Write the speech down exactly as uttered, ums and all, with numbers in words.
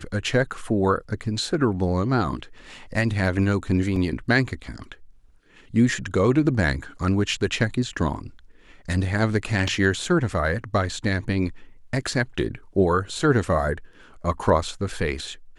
a check for a considerable amount and have no convenient bank account, you should go to the bank on which the check is drawn and have the cashier certify it by stamping "Accepted" or "Certified" across the face